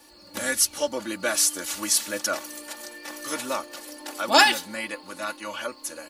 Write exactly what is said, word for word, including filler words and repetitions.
It's probably best if we split up. Good luck. I what? wouldn't have made it without your help today.